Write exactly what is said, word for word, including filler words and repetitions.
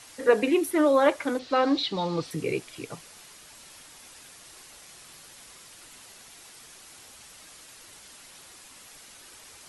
Bilimsel olarak kanıtlanmış mı olması gerekiyor?